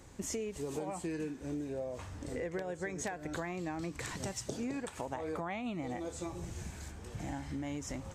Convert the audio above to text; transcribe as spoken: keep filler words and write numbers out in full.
Seed. Yeah, linseed and, and the, uh, and it really brings out the grain, though. I mean, God, that's beautiful, that oh, yeah. grain in it. Yeah, amazing.